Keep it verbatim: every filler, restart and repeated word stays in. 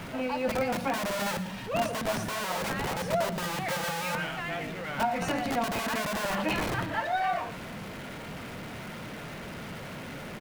You bring a friend around. Uh, except you don't get